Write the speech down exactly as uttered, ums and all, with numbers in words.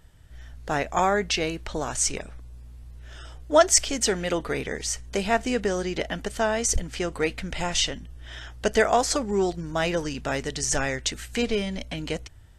by R J Palacio. Once kids are middle graders, they have the ability to empathize and feel great compassion, but they're also ruled mightily by the desire to fit in and get